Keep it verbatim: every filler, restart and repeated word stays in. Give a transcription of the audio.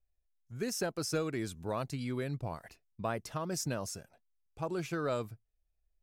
This episode is brought to you in part by Thomas Nelson, publisher of